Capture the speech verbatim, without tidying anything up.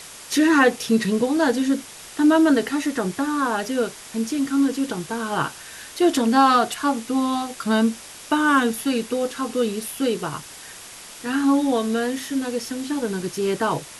其实还挺成功的，就是他慢慢的开始长大，就很健康的就长大了，就长到差不多可能半岁多，差不多一岁吧。然后我们是那个乡下的那个街道。